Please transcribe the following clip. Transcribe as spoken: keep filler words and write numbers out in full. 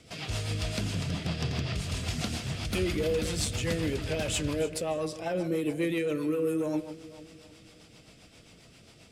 Hey guys, this is Jeremy with Passion Reptiles. I haven't made a video in a really long